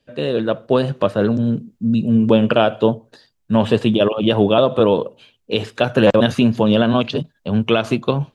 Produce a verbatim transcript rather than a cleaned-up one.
que de verdad puedes pasar un, un buen rato. No sé si ya lo hayas jugado, pero es Castlevania Sinfonía de la Noche, es un clásico.